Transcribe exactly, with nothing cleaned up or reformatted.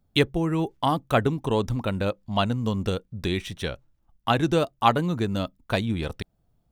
എപ്പോഴോ ആ കടും ക്രോധം കണ്ട് മനംനൊന്ത് ദ്വേഷിച്ച് അരുത് അടങ്ങുകെന്ന് കൈയുയർത്തി